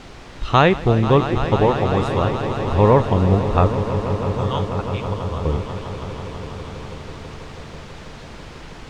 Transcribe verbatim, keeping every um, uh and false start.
থাই পোংগল উৎসৱৰ সময়ছোৱাত ঘৰৰ সন্মুখভাগ ঘনক আঁকি সজোৱা হয়।